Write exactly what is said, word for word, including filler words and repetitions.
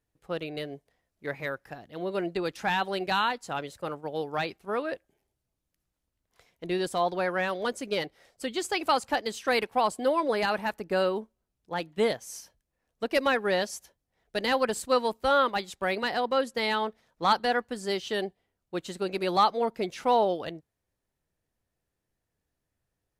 putting in your haircut. And we're going to do a traveling guide, so I'm just going to roll right through it and do this all the way around once again. So just think if I was cutting it straight across, normally I would have to go like this. Look at my wrist. But now with a swivel thumb, I just bring my elbows down, a lot better position, which is going to give me a lot more control. And